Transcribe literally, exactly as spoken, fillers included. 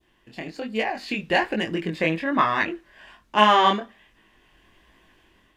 change. So yes, she definitely can change her mind. Um,